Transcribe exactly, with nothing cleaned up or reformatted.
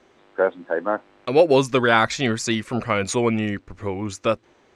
present time. And what was the reaction you received from council when you proposed that